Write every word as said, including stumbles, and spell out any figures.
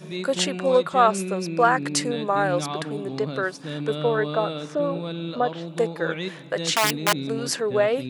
Could she pull across those black two miles between the dippers before it got so much thicker that she would lose her way?